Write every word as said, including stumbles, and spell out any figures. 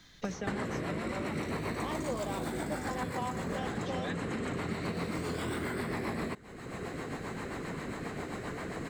Passiamo alla Allora, questa è una Cioè?